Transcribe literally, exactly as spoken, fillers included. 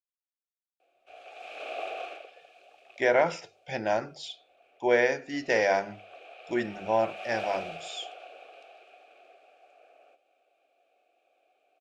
Gerallt Pennant, Gwe Fyd-eang, Gwynfor Evans.